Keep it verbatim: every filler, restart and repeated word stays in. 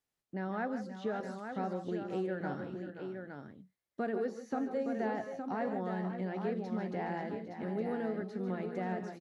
Now, I was just probably eight or nine, eight or nine. But it was something that I won, and I gave it to my dad, and we went over to my dad's